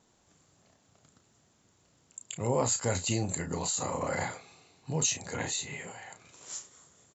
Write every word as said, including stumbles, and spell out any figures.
у вас картинка голосовая очень красивая